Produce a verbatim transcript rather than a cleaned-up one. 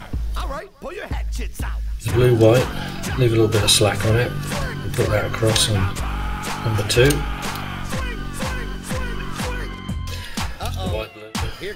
The blue white, leave a little bit of slack on it, and put that across on number two.